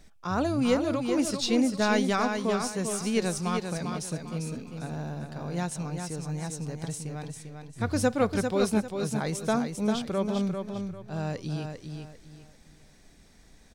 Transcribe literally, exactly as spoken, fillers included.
Ali u jednu ruku mi se čini da jako se svi razmakujemo sa tim, kao ja sam anksiozan, ja sam depresivan. Kako zapravo prepoznat zaista imaš problem i